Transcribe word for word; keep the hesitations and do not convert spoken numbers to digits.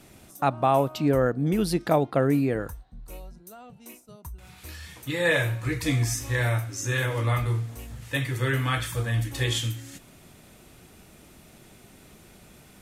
about your musical career. Yeah, greetings. Yeah, Zé Orlando. Thank you very much for the invitation.